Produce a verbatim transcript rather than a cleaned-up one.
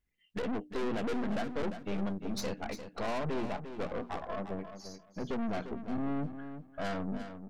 để mục tiêu là bên mình đang tốt thì mình cũng sẽ phải có đi gặp gỡ họ rồi. Nói chung là cũng uh,